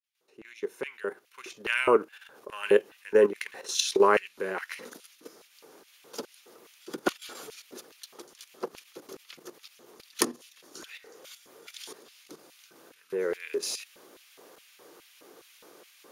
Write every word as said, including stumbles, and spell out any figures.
to use your finger, push down on it, and then you can slide it back. There it is.